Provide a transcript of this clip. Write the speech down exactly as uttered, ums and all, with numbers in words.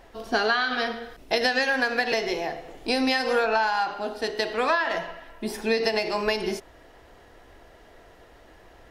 salame, è davvero una bella idea. Io mi auguro la possiate provare. Mi scrivete nei commenti